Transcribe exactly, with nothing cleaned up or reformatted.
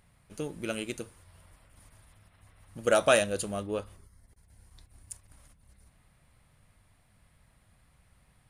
itu bilang kayak gitu. Beberapa ya, nggak cuma gue.